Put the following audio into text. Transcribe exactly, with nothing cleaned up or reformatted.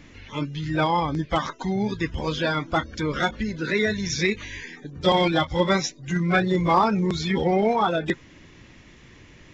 Un bilan à mi-parcours des projets à impact rapide réalisés dans la province du Maniema. Nous irons à la découverte